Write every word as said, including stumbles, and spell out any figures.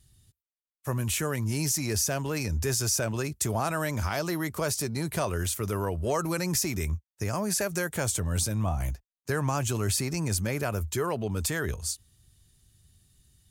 From ensuring easy assembly and disassembly to honoring highly requested new colors for their award-winning seating, they always have their customers in mind. Their modular seating is made out of durable materials,